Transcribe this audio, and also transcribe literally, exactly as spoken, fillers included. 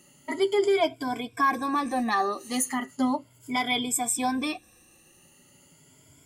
A pesar de que el director Ricardo Maldonado descartó la realización de